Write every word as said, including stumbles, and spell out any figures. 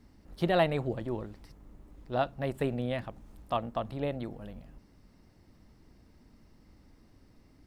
คิดอะไรในหัวอยู่แล้วในซีนนี้ครับตอนตอนที่เล่นอยู่อะไรเงี้ย